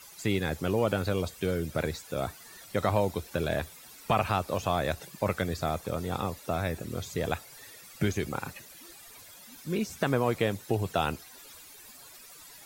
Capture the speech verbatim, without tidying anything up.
siinä, että me luodaan sellaista työympäristöä, joka houkuttelee parhaat osaajat organisaatioon ja auttaa heitä myös siellä pysymään. Mistä me oikein puhutaan